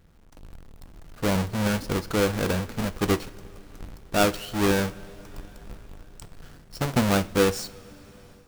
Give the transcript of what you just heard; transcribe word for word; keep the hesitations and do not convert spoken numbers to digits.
from here. So let's go ahead and kind of put it out here, something like this.